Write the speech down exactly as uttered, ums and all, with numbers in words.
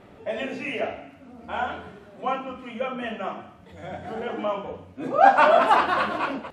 Energia. Hein? One, two, three, you're men now. You have mambo.